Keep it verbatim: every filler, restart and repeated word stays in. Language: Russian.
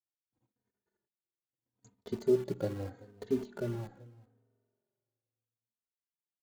Четвертый канал, третий канал.